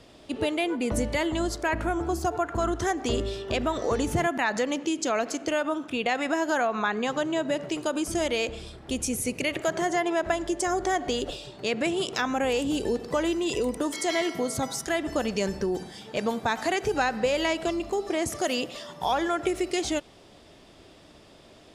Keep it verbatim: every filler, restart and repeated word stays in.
independent digital news platform को support करुथांती एवं ओडिशार राजनीति चलचित्र एवं क्रीड़ा विभागर मान्यगण्य व्यक्ति विषय रे किछि सिक्रेट कथा जानिबा पई कि चाहुथांती एबे ही हमर एही उत्कलिनी यूट्यूब चैनल को सब्सक्राइब करि दियंतु एवं पाखरे थिबा बेल आइकन को प्रेस करी ऑल नोटिफिकेशन